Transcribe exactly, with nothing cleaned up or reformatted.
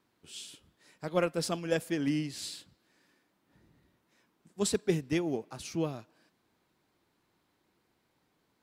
Agora está essa mulher feliz. Você perdeu a sua